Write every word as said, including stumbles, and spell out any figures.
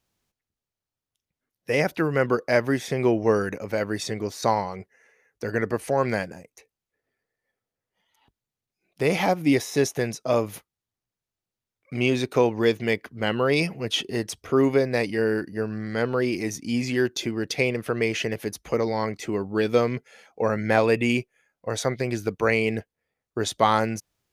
They have to remember every single word of every single song they're gonna perform that night. They have the assistance of musical rhythmic memory, which it's proven that your your memory is easier to retain information if it's put along to a rhythm or a melody or something as the brain responds